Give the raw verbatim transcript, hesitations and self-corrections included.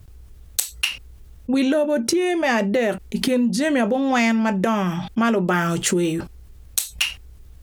Wi lobo tye me adek i kin jami abungwen madongo ma Lubanga ocweyo.